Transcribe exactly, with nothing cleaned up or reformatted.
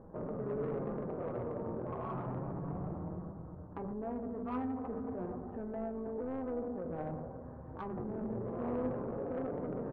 And may the divine assistance remain always with us, and may the